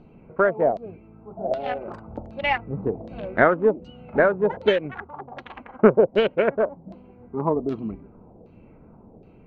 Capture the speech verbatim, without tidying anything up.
Fresh out. Get out. That was just, that was just spitting. Hold it there for me.